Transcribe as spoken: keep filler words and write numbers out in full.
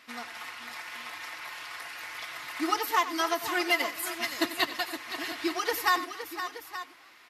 You would have had another three minutes. You would have had, would have had, would have had